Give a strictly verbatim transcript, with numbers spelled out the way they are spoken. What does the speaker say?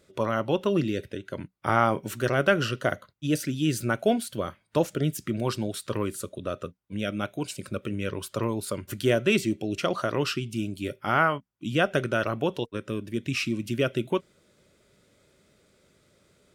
поработал электриком. А в городах же как? Если есть знакомство, то, в принципе, можно устроиться куда-то. У меня однокурсник, например, устроился в геодезию и получал хорошие деньги. А я тогда работал, это две тысячи девятый год,